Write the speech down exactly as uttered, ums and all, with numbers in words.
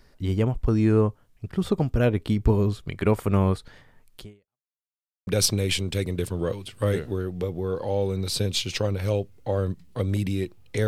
y hayamos podido incluso comprar equipos, micrófonos, que destination taking different roads, right? Yeah. We're but we're all in the sense just trying to help our immediate